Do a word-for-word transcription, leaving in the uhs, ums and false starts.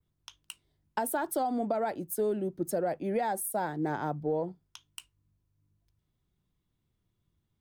Asatọ mụbara itoolu pụtara iri asaa na abụọ.